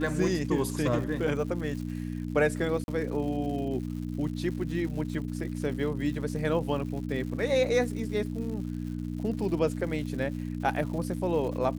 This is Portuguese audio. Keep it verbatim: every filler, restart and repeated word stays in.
é sim, muito tosco, sim, sabe? Exatamente. Parece que o negócio vai, o, o tipo de motivo que você, que você vê o vídeo vai se renovando com o tempo, né? E é, é, é, é com, com tudo, basicamente, né? É como você falou, lá